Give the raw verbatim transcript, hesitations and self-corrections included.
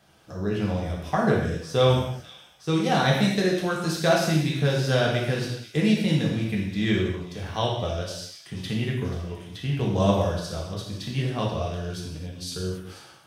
originally a part of it. So, so yeah, I think that it's worth discussing because uh, because anything that we can do to help us continue to grow, continue to love ourselves, continue to help others, and, and serve